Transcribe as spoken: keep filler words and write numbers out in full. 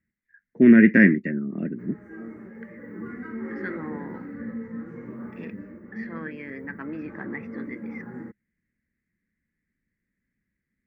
こうなりたいみたいなのがあるの？そのえそういうなんか身近な人でですか？